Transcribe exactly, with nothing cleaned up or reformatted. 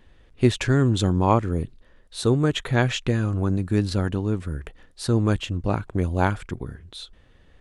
His terms are moderate, so much cash down when the goods are delivered, so much in blackmail afterwards.